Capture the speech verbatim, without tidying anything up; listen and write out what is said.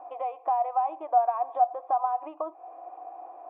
की गई कार्रवाई के दौरान जब्त सामग्री को